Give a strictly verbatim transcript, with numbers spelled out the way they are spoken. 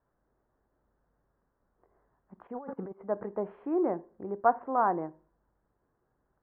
А чего тебя сюда притащили или послали?